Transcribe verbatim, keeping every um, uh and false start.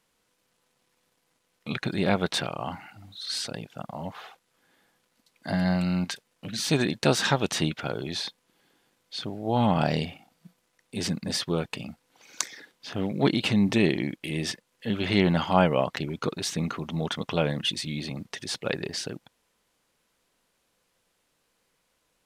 look at the avatar. Save that off. And we can see that it does have a T-pose. So why isn't this working? So what you can do is, over here in the hierarchy, we've got this thing called Mortimer Clone, which is using to display this. So